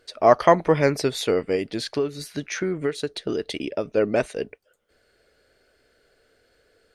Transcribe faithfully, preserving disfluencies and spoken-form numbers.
Our comprehensive survey discloses the true versatility of their method.